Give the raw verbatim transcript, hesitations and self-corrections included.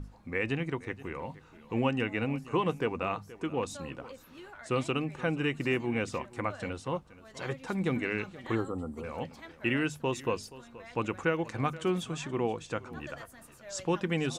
매진을 기록했고요. 응원 열기는 그 어느 때보다 뜨거웠습니다. 선수는 팬들의 기대에 부응해서 개막전에서 짜릿한 경기를 보여줬는데요. 일요일 스포츠 버스, 먼저 프로야구 개막전 소식으로 시작합니다. 스포티비 뉴스